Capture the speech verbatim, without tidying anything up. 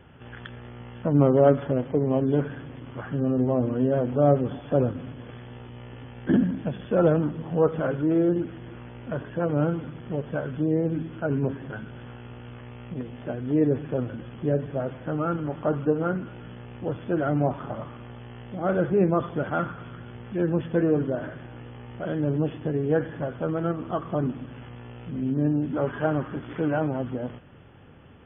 أما بعد، فيقول المؤلف رحمه الله وإياه: باب السلم. السلم هو تعديل الثمن وتعديل المثمن. تعديل الثمن، يدفع الثمن مقدما والسلعة مؤخرة، وهذا فيه مصلحة للمشتري والبائع، فإن المشتري يدفع ثمنا أقل من لو كانت السلعة مؤجلة.